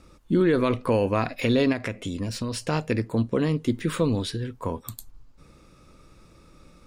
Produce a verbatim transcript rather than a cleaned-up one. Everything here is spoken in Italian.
Julia Volkova e Lena Katina sono state le componenti più famose del coro.